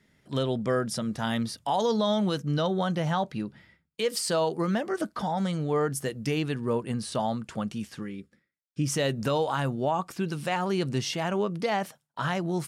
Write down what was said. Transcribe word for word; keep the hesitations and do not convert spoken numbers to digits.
little bird sometimes, all alone with no one to help you? If so, remember the calming words that David wrote in Psalm twenty-three. He said, "Though I walk through the valley of the shadow of death, I will